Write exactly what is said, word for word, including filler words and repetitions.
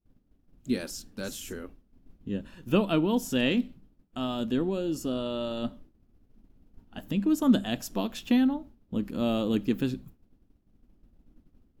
Yes, that's true. Yeah. Though I will say, uh, there was, uh, I think it was on the Xbox channel, like, uh, like if it's,